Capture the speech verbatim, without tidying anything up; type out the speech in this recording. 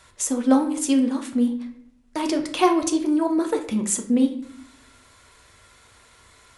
So long as you love me, I don't care what even your mother thinks of me.